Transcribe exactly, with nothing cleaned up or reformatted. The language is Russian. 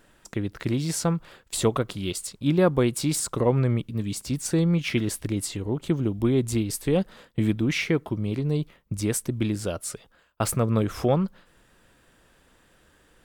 с ковид-кризисом все как есть, или обойтись скромными инвестициями через третьи руки в любые действия, ведущие к умеренной дестабилизации. Основной фон